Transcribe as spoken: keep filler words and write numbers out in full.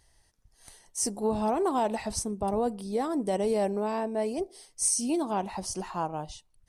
Seg Wehran ɣer lḥebs n Berwagiya anda ara yernu ɛamayen, syin ɣer lḥebs n Lḥaṛṛac.